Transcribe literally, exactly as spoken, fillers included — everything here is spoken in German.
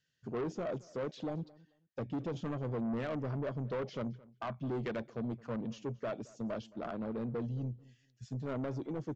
größer als Deutschland. Da geht dann schon noch ein wenig mehr und wir haben ja auch in Deutschland Ableger der Comic-Con. In Stuttgart ist zum Beispiel einer oder in Berlin. Das sind dann immer so inoffiziell